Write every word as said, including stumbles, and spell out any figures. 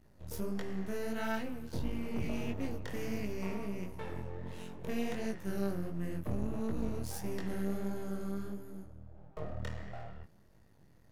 सुंदराई जीविते पेरदामे भूसिना।